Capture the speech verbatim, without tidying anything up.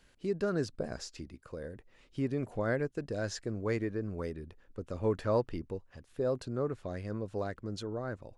He had done his best, he declared. He had inquired at the desk and waited and waited, but the hotel people had failed to notify him of Lackman's arrival.